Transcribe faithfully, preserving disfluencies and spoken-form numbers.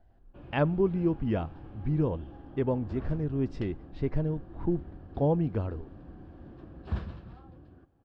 Amblyopia বিরল এবং যেখানে রয়েছে সেখানেও খুব কমই গাঢ়।